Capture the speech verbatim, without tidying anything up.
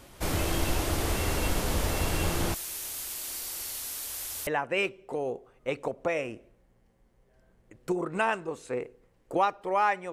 El ADECO, Ecopay, turnándose cuatro años